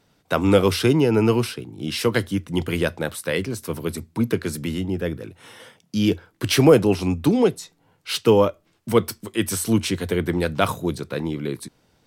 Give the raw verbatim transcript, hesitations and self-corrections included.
Там нарушение на нарушение. Еще какие-то неприятные обстоятельства, вроде пыток, избиений и так далее. И почему я должен думать, что вот эти случаи, которые до меня доходят, они являются